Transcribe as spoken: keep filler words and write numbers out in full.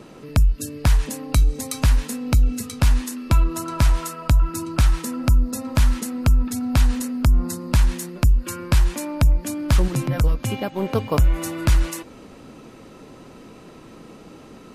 comunidad óptica punto com